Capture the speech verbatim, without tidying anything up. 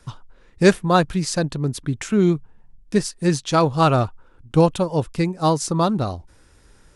If my presentiments be true, this is Jauhara, daughter of King Al-Samandal.